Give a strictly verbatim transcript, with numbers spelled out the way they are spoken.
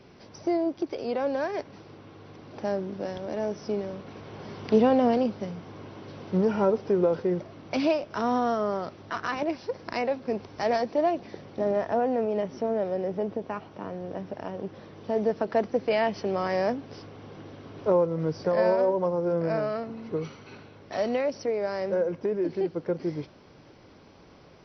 So you don't know it? What else do you know? You don't know anything. مين عرفتي بالأخير؟ Hey, آه أعرف أعرف كنت أنا قلت لك لما أول نوميناسيون لما نزلت تحت عن الفرد فكرت فيها عشان ما عيطتش. أول نوميناسيون أول ما تعطيني شو؟ nursery rhyme. قلتي لي قلتي لي فكرتي بش